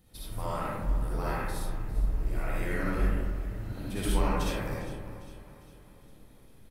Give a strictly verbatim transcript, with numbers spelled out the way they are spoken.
It's fine. Relax. You got here early. I just want to check